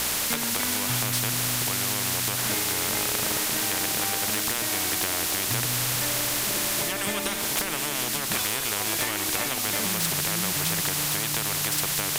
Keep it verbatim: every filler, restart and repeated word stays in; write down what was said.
أكبر هو حاصل، واللي هو موضوع يعني الريبراندنج بتاع تويتر. يعني هو ده فعلا هو موضوع كبير، لأنه طبعا بيتعلق بإيلون ماسك وبيتعلق بشركة تويتر والقصة بتاعته